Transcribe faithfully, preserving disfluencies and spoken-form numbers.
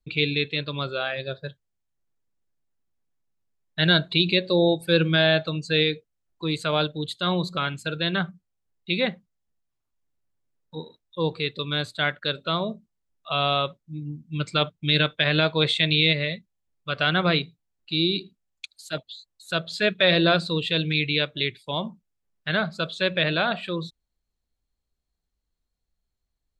खेल लेते हैं तो मजा आएगा फिर। है ना? ठीक है, तो फिर मैं तुमसे कोई सवाल पूछता हूँ, उसका आंसर देना। ठीक है। ओ, ओके, तो मैं स्टार्ट करता हूँ। आ, म- मतलब मेरा पहला क्वेश्चन ये है, बताना भाई, कि सब सबसे पहला सोशल मीडिया प्लेटफॉर्म, है ना, सबसे पहला शो